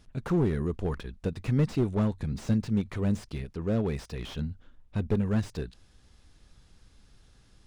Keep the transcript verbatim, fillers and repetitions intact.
A courier reported that the committee of welcome sent to meet Kerensky at the railway station had been arrested.